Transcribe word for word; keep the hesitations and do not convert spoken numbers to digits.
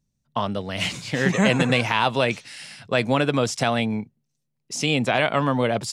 on the lanyard. And then they have like like one of the most telling scenes. I don't remember what episode